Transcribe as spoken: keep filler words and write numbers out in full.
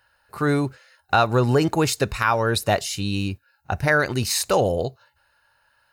crew uh, relinquished the powers that she apparently stole.